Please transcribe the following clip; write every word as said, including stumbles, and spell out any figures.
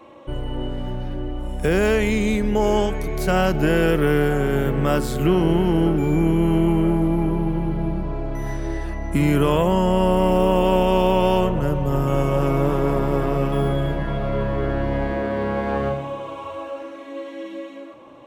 ای مقتدر مظلوم ایران